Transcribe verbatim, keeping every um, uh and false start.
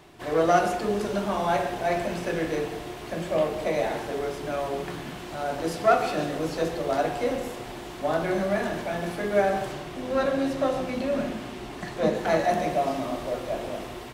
There were a lot of students in the hall. I, I considered it controlled chaos. There was no uh, disruption. It was just a lot of kids wandering around trying to figure out what are we supposed to be doing. But I, I think all in all it worked out well.